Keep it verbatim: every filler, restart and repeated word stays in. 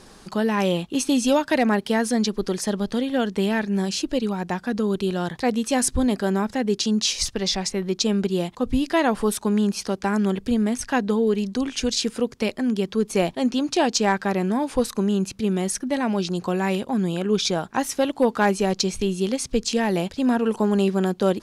Nicolae este ziua care marchează începutul sărbătorilor de iarnă și perioada cadourilor. Tradiția spune că în noaptea de cinci spre șase decembrie, copiii care au fost cuminți tot anul primesc cadouri, dulciuri și fructe în ghetuțe, în timp ce aceia care nu au fost cuminți primesc de la Moș Nicolae o nuielușă. Astfel, cu ocazia acestei zile speciale, primarul Comunei Vânători,